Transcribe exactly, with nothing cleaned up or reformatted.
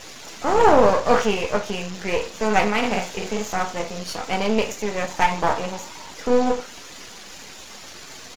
Oh, okay, okay, great. So like mine has, it says South Latin shop, and then next to the signboard it has two